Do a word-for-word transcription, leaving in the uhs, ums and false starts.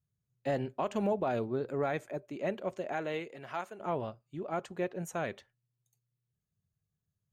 An automobile will arrive at the end of the alley in half an hour. You are to get inside.